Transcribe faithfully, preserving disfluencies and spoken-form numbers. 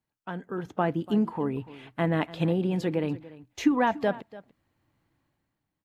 unearthed by the inquiry, and that Canadians are getting too wrapped up